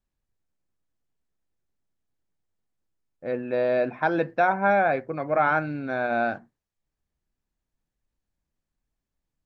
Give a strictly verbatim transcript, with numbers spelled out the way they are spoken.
ال- الحل بتاعها هيكون عبارة عن